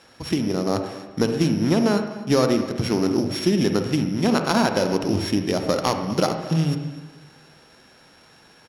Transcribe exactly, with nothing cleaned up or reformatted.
på fingrarna. Men ringarna gör inte personen osynlig. Men ringarna är däremot osynliga för andra. Mm.